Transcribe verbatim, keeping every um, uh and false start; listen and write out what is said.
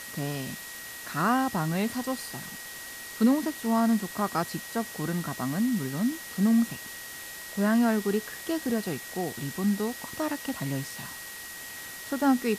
네, 가방을 사줬어요. 분홍색 좋아하는 조카가 직접 고른 가방은 물론 분홍색. 고양이 얼굴이 크게 그려져 있고 리본도 커다랗게 달려있어요. 초등학교